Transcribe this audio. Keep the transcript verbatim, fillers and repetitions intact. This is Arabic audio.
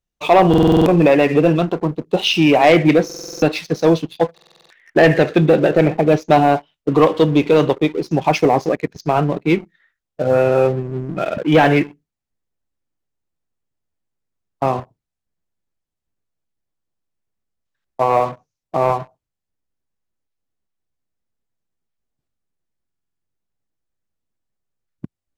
مرحله متطوره من العلاج، بدل ما انت كنت بتحشي عادي بس تشيل تسوس وتحط، لا انت بتبدا بقى تعمل حاجه اسمها اجراء طبي كده دقيق اسمه حشو العصب، اكيد تسمع عنه اكيد. أم، يعني اه اه اه